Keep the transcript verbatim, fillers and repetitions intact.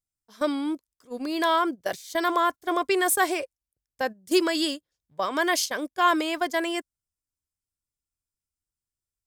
अहं कृमीणां दर्शनमात्रमपि न सहे, तद्धि मयि वमनशङ्कामेव जनयति।